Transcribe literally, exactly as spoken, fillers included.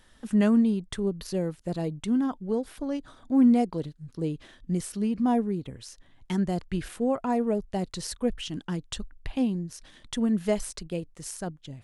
have no need to observe that I do not wilfully or negligently mislead my readers, and that before I wrote that description I took pains to investigate the subject.